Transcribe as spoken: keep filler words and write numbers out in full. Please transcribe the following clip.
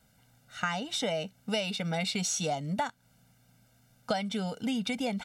海水为什么是咸的？关注荔枝电台。